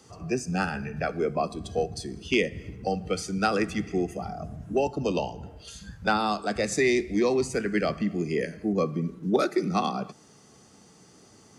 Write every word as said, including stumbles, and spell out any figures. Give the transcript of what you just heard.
This man that we're about to talk to here on Personality Profile. Welcome along. Now, like I say, we always celebrate our people here who have been working hard